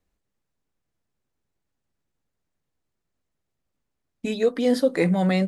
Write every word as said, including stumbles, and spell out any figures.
Y yo pienso que es momento